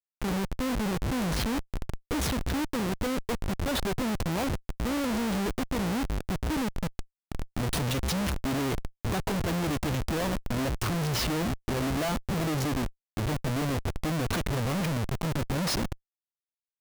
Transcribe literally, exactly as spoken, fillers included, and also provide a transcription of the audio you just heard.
permettant de l'information et surtout permettant aux plus proches des territoires dans leurs enjeux économiques et politiques. Notre objectif est d'accompagner les territoires dans la transition et on est là pour les aider. Donc, on vient d'apporter notre éclairage et notre compétence